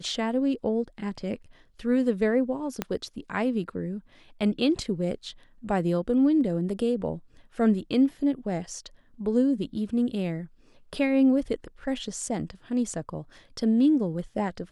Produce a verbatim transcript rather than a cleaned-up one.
shadowy old attic, through the very walls of which the ivy grew, and into which, by the open window in the gable, from the infinite west, blew the evening air, carrying with it the precious scent of honeysuckle to mingle with that of